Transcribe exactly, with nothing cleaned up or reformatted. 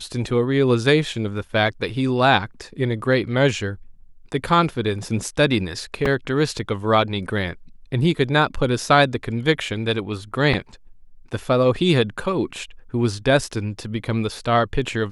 into a realization of the fact that he lacked, in a great measure, the confidence and steadiness characteristic of Rodney Grant, and he could not put aside the conviction that it was Grant, the fellow he had coached, who was destined to become the star pitcher of